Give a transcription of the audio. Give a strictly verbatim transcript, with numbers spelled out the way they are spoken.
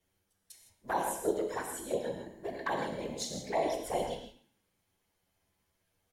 Was würde passieren, wenn alle Menschen gleichzeitig